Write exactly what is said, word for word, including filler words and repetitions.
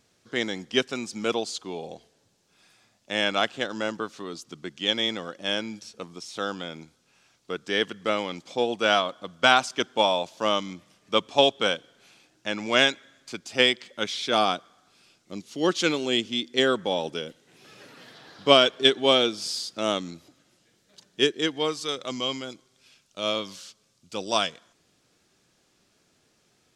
in Githens Middle School, and I can't remember if it was the beginning or end of the sermon, but David Bowen pulled out a basketball from the pulpit and went to take a shot. Unfortunately, he airballed it, but it was um, it, it was a, a moment of delight.